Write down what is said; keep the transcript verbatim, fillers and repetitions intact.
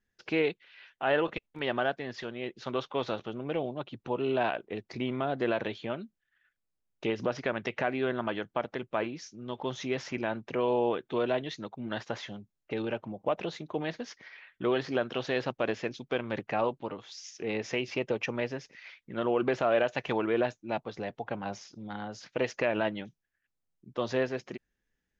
que hay algo que me llama la atención y son dos cosas. Pues número uno, aquí por la, el clima de la región, que es básicamente cálido en la mayor parte del país, no consigues cilantro todo el año, sino como una estación que dura como cuatro o cinco meses. Luego el cilantro se desaparece del supermercado por eh, seis, siete, ocho meses y no lo vuelves a ver hasta que vuelve la, la, pues, la época más, más fresca del año. Entonces es triste